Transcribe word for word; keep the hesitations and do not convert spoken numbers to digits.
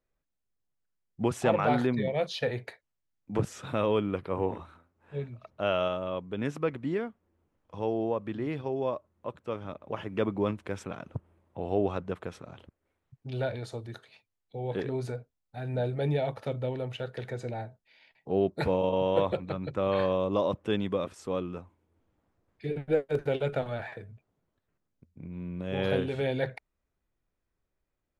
بص يا اربع معلم. اختيارات شائكة. بص هقول لك اهو. قول لي. آه بنسبة كبيرة هو بيليه هو اكتر واحد جاب جوان في كاس العالم، او هو هداف كاس العالم. لا يا صديقي، هو إيه؟ كلوزة. ان المانيا اكتر دولة مشاركة لكأس العالم. اوبا، ده انت لقطتني بقى في السؤال ده. كده ثلاثة واحد. وخلي ماشي. بالك،